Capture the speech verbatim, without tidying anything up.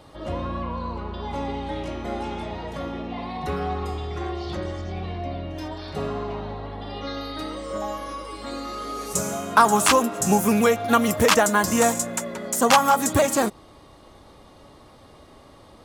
I was home, moving weight, now me page and idea. So I have the patience.